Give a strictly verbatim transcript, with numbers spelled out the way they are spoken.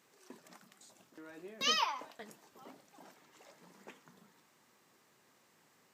Right here. Yeah.